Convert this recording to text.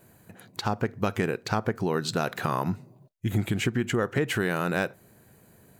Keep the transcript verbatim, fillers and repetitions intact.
topic bucket at topic lords dot com. You can contribute to our Patreon at